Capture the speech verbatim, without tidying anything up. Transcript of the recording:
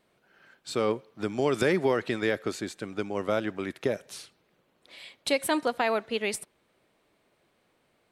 So the more they work in the ecosystem, the more valuable it gets. To exemplify what Peter is